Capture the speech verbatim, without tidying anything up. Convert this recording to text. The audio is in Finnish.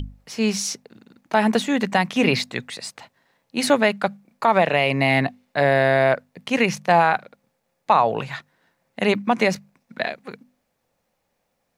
siis, tai häntä syytetään kiristyksestä. Isoveikka kavereineen öö, kiristää Paulia. Eli Matias